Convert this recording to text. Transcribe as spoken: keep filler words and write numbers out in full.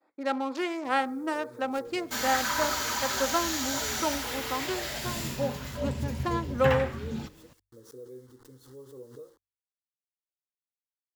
Il a mangé un œuf, la moitié d'un bœuf, quatre-vingts moutons, autant de jambon, Monsieur Saint-Lô. Mesela benim gittiğim spor salonunda